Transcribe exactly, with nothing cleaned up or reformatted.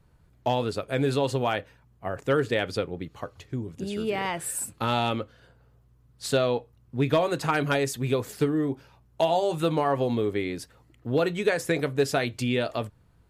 all this up. And this is also why our Thursday episode will be part two of this review. Yes. Um, so we go on the time heist. We go through all of the Marvel movies. What did you guys think of this idea of